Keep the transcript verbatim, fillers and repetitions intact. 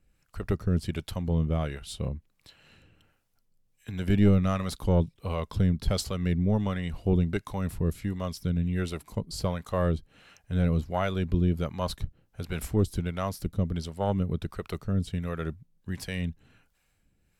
cryptocurrency to tumble in value. So in the video, Anonymous called uh, claimed Tesla made more money holding Bitcoin for a few months than in years of co- selling cars, and that it was widely believed that Musk has been forced to denounce the company's involvement with the cryptocurrency in order to retain